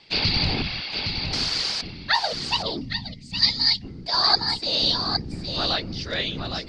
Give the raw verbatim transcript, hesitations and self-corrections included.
I like singing. I like dancing. I like trains. I like